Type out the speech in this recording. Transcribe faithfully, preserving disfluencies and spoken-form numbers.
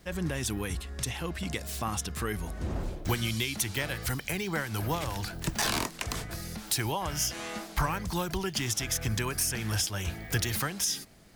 seven days a week to help you get fast approval. When you need to get it from anywhere in the world to Oz, Prime Global Logistics can do it seamlessly. The difference?